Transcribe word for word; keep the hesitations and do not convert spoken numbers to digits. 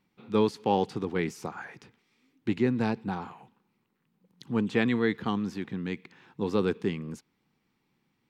those fall to the wayside. Begin that now. When January comes, you can make those other things